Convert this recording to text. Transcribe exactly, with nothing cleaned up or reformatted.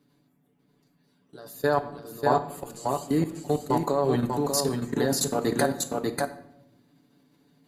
La ferme Benoît fortifiée compte encore une tour circulaire sur les quatre sur les quatre.